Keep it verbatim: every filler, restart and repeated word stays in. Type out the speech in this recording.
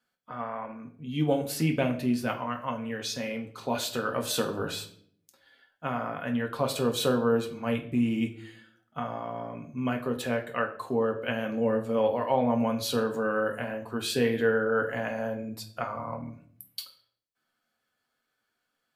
um, you won't see bounties that aren't on your same cluster of servers. Uh, and your cluster of servers might be um, Microtech, ArcCorp, and Laravel are all on one server, and Crusader and um,